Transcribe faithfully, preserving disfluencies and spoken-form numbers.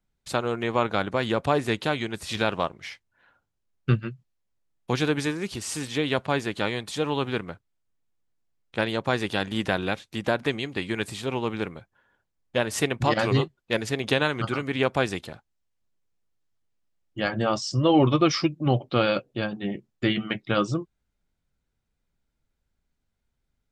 Bir tane örneği var galiba. Yapay zeka yöneticiler varmış. Hı hı. Hoca da bize dedi ki sizce yapay zeka yöneticiler olabilir mi? Yani yapay zeka liderler, lider demeyeyim de yöneticiler olabilir mi? Yani senin patronun, Yani yani senin genel müdürün aha. bir yapay zeka. Yani aslında orada da şu noktaya yani değinmek lazım.